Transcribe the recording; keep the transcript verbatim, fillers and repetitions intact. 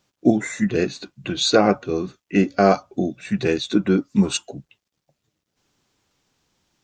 au sud-est de Saratov et à au sud-est de Moscou.